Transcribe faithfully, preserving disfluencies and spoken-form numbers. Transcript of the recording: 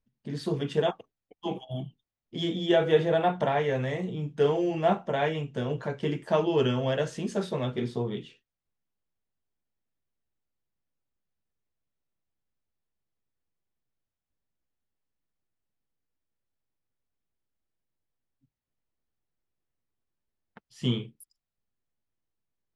Aquele sorvete era muito bom. E, e a viagem era na praia, né? Então, na praia, então, com aquele calorão, era sensacional aquele sorvete. Sim.